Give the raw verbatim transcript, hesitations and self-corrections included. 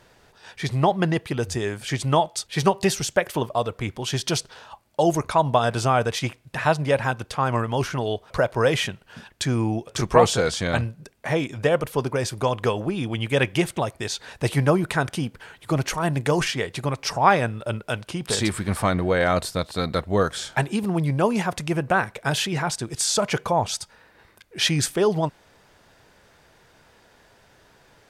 She's not manipulative. She's not she's not disrespectful of other people. She's just overcome by a desire that she hasn't yet had the time or emotional preparation to to, to process. process yeah. And hey, there but for the grace of God go we. When you get a gift like this that you know you can't keep, you're going to try and negotiate. You're going to try and, and, and keep it. See if we can find a way out that uh, that works. And even when you know you have to give it back, as she has to, it's such a cost. She's failed one.